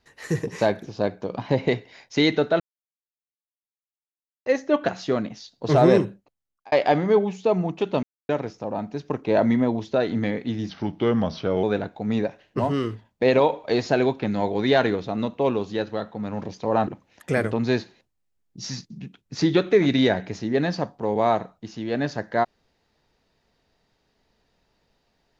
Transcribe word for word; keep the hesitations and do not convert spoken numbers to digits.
Exacto, exacto. Sí, total. Es de ocasiones. O sea, a Ujú. ver, a, a mí me gusta mucho también ir a restaurantes porque a mí me gusta y, me, y disfruto demasiado de la comida, ¿no? Ujú. Pero es algo que no hago diario. O sea, no todos los días voy a comer a un restaurante. Claro. Entonces, si, si yo te diría que si vienes a probar y si vienes acá